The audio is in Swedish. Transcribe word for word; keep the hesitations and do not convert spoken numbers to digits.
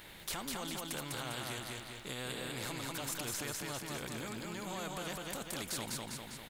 kan vara lite den här eh, rastlösheten att nu, nu har jag berättat det liksom